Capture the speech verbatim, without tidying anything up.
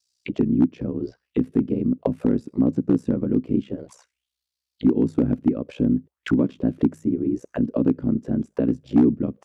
Agent you chose if the game offers multiple server locations. You also have the option to watch Netflix series and other content that is geo-blocked